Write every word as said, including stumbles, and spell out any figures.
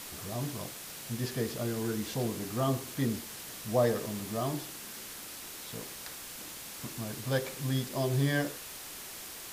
the ground. Well, in this case I already soldered the ground pin wire on the ground. So put my black lead on here,